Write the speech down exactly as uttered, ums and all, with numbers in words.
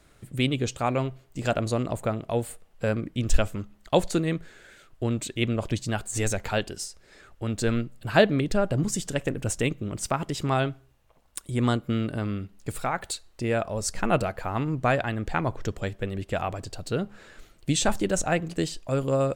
wenige Strahlung, die gerade am Sonnenaufgang auf ähm, ihn treffen, aufzunehmen und eben noch durch die Nacht sehr, sehr kalt ist. Und ähm, einen halben Meter, da muss ich direkt an etwas denken. Und zwar hatte ich mal jemanden ähm, gefragt, der aus Kanada kam, bei einem Permakulturprojekt, bei dem ich gearbeitet hatte. Wie schafft ihr das eigentlich, eure